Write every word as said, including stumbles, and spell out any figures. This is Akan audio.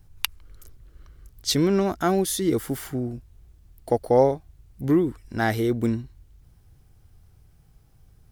Kyim no ahosuo yɛ fufuw, kɔkɔɔ, blue na ahabun.